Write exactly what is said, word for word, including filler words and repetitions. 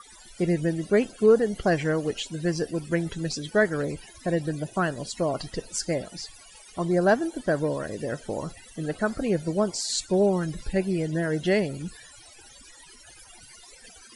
It had been the great good and pleasure which the visit would bring to Missus Greggory that had been the final straw to tip the scales. On the eleventh of February, therefore, in the company of the once scorned Peggy and Mary Jane,